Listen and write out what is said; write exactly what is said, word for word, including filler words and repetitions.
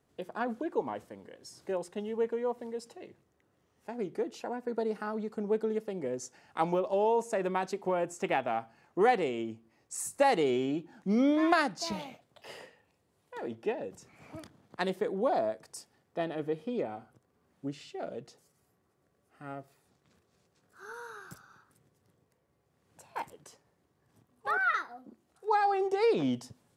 If I wiggle my fingers, girls, can you wiggle your fingers too? Very good. Show everybody how you can wiggle your fingers. And we'll all say the magic words together. Ready, steady, magic. Very good. And if it worked, then over here, we should have Ted. Wow. Wow, indeed.